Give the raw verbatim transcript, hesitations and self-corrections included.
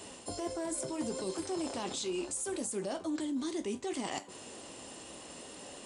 Peppers பொழுதுபோக்கு தொலைக்காட்சி, சுட சுட உங்கள் மனதை தொட.